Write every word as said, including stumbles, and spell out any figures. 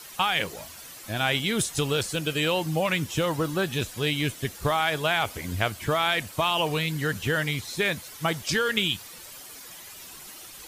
Iowa. And I used to listen to the old morning show religiously, used to cry laughing, have tried following your journey since. My journey.